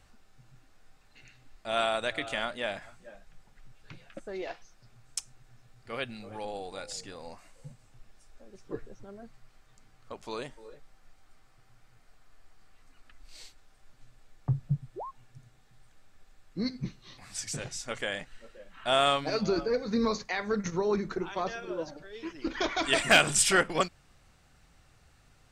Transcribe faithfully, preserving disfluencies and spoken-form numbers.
Uh, that could count, yeah. So yes. Go ahead and roll that skill. I'll just put this number. Hopefully. Success. Okay. Um, that, was a, that was the most average roll you could have possibly rolled. That's crazy. Yeah, that's true. One